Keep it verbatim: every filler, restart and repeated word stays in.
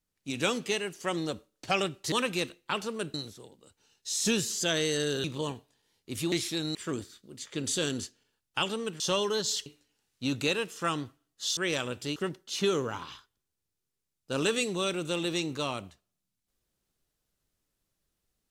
You don't get it from the politicians. You want to get ultimatums or the soothsayers, people, if you wish in truth, which concerns ultimate soulless, you get it from reality, scriptura, the living word of the living God.